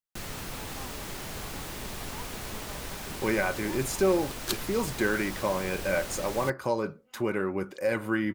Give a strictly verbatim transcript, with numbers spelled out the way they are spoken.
Well, yeah, dude, it's still it feels dirty calling it X. I wanna call it Twitter with every